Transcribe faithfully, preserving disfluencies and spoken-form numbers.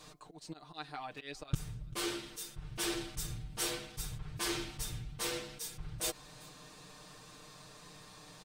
quarter note hi-hat ideas. Like